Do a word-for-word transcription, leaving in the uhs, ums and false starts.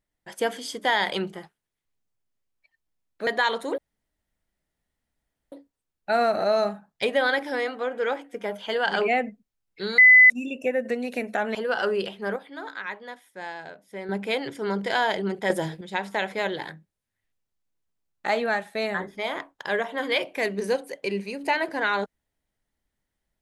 رحتيها في الشتاء امتى؟ بجد على طول؟ اه اه. ايه ده، وانا كمان برضو رحت، كانت حلوة قوي. بجد. امم احكيلي كده الدنيا كانت عاملة حلوة قوي. احنا رحنا قعدنا في في مكان في منطقة المنتزه، مش عارفة تعرفيها ولا لا؟ ايه؟ ايوه عارفاها. عارفاه. رحنا هناك، كان بالظبط الفيو بتاعنا كان على